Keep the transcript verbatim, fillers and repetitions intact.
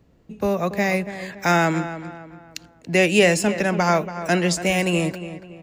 people, okay? Um, there, yeah, something about understanding and